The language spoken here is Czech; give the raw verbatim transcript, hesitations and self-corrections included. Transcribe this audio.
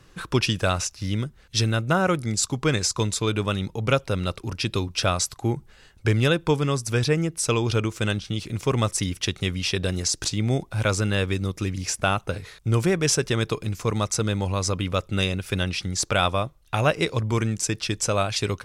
Počítá s tím, že nadnárodní skupiny s konsolidovaným obratem nad určitou částku by měly povinnost zveřejnit celou řadu finančních informací, včetně výše daně z příjmu hrazené v jednotlivých státech. Nově by se těmito informacemi mohla zabývat nejen finanční správa, ale i odborníci či celá široká